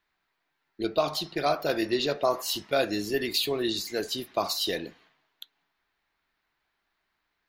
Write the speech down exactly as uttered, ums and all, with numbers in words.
Le Parti pirate avait déjà participé à des élections législatives partielles.